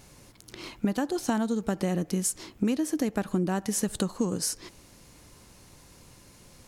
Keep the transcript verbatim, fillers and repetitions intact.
Μετά το θάνατο του πατέρα της, μοίρασε τα υπάρχοντά της σε φτωχούς.